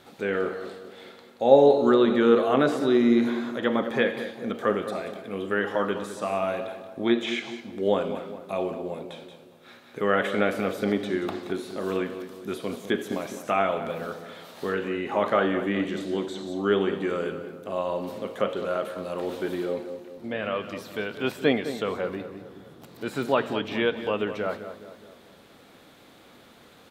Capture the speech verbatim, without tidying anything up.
They're all really good. Honestly, I got my pick in the prototype, and it was very hard to decide which one I would want. They were actually nice enough to send me two, because I really, this one fits my style better, where the Hawkeye U V just looks really good. Um, I've cut to that from that old video. Man, I hope these fit. This thing is so heavy. This is like legit leather jacket.